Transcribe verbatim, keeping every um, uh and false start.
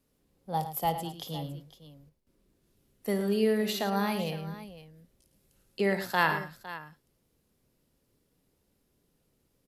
Latzadikim. V'liyerushalayim Ircha.